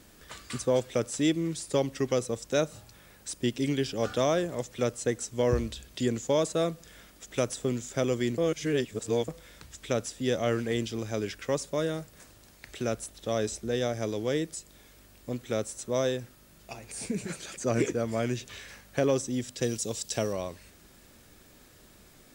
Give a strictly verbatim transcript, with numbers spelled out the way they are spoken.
Und zwar auf Platz sieben Stormtroopers of Death, Speak English or Die, auf Platz sechs Warrant the Enforcer, auf Platz fünf Halloween, auf Platz vier Iron Angel Hellish Crossfire, Platz drei Slayer Hell Awaits und Platz zwei eins. Platz eins, ja meine ich, Hallows Eve Tales of Terror.